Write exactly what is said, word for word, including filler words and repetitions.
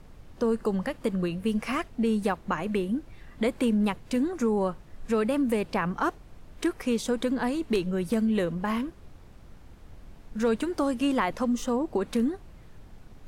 Tôi cùng các tình nguyện viên khác đi dọc bãi biển để tìm nhặt trứng rùa, rồi đem về trạm ấp trước khi số trứng ấy bị người dân lượm bán. Rồi chúng tôi ghi lại thông số của trứng.